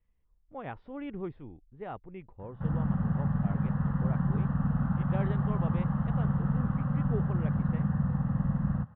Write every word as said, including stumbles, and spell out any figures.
মই আচৰিত হৈছো যে আপুনি ঘৰ চলোৱা মানুহক টাৰ্গেট নকৰাকৈ ডিটাৰজেণ্টৰ বাবে এটা নতুন বিক্ৰী কৌশল ৰাখিছে।